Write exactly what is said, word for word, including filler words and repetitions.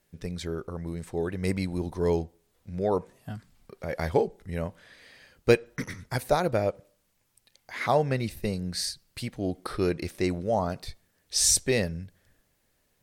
things are, are moving forward, and maybe we'll grow more. Yeah. I, I hope, you know, but I've thought about how many things people could, if they want, spin